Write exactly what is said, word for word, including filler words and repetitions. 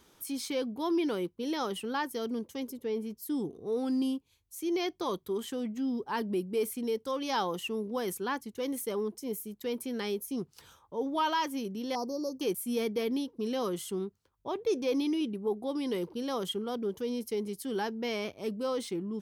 ti ṣe gómìnà ìpínlẹ̀ Ọ̀ṣun láti ọdún twenty twenty-two, òun ni sínétọ̀ tó ṣojú agbègbè Senatorial Ọ̀ṣun West láti twenty seventeen sí twenty nineteen. Ó wá láti ìdílé Adeleke ti Ẹdẹ ní ìpínlẹ̀ Ọ̀ṣun. Ó díje nínú ìdìbò gómìnà ìpínlẹ̀ Ọ̀ṣun lọ́dún twenty twenty-two lábẹ́ ẹgbẹ́ òṣèlú